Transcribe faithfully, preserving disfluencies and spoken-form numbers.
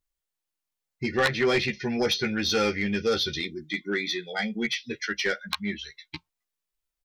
He graduated from Western Reserve University with degrees in language, literature, and music.